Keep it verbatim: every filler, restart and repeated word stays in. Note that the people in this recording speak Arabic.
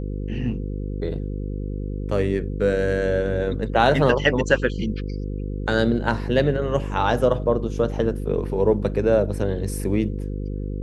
اوكي. طيب آه، انت عارف انا انت رحت تحب م- تسافر فين؟ انا من احلامي ان انا اروح، عايز اروح برضو شويه حتت في, في اوروبا كده، مثلا السويد.